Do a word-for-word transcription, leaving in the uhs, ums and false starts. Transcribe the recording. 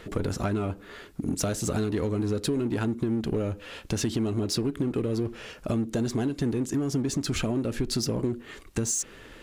Dass einer, sei es, dass einer die Organisation in die Hand nimmt oder dass sich jemand mal zurücknimmt oder so, ähm, dann ist meine Tendenz immer so ein bisschen zu schauen, dafür zu sorgen, dass